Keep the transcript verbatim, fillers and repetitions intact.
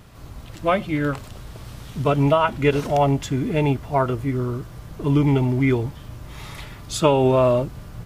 right here, but not get it onto any part of your aluminum wheel. So uh,